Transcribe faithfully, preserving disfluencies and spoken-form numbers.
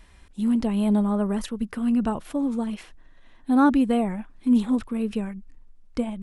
You and Diane and all the rest will be going about full of life, and I'll be there, in the old graveyard, dead.